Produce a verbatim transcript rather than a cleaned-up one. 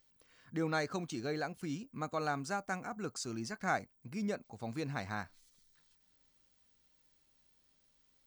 Điều này không chỉ gây lãng phí mà còn làm gia tăng áp lực xử lý rác thải, ghi nhận của phóng viên Hải Hà.